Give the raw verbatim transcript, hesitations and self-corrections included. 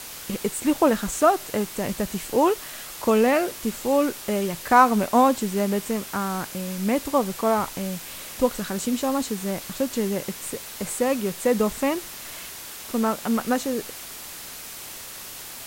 הצליחו לחסות את, את התפעול, כולל תפעול יקר מאוד, שזה בעצם המטרו וכל הטורקס החדשים שם, שזה, אני חושבת שזה הישג יוצא דופן. כלומר, מה ש...